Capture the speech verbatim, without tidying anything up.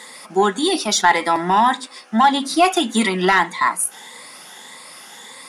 بوردی کشور دانمارک مالکیت گرینلند هست.